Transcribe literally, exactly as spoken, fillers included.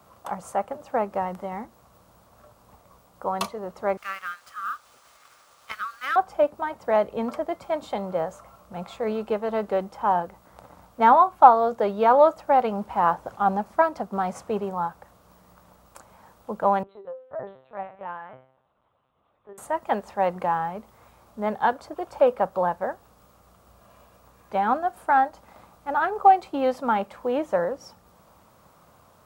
our second thread guide there, go into the thread guide on top, and I'll now take my thread into the tension disc. Make sure you give it a good tug. Now I'll follow the yellow threading path on the front of my Speedy Lock. We'll go into the first thread guide, the second thread guide, and then up to the take-up lever, down the front, and I'm going to use my tweezers